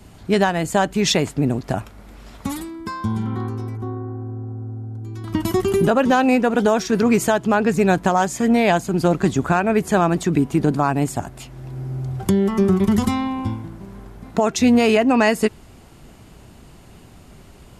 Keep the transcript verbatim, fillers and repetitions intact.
jedanaest sati i šest minuta. Dobar dan i dobrodošli u drugi sat magazina Talasanje. Ja sam Zorka Đukanović, a vama ću biti do dvanaest sati. Počinje jednomesečni